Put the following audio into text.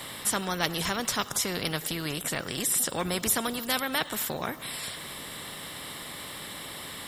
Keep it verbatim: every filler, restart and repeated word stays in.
someone that you haven't talked to in a few weeks at least, or maybe someone you've never met before.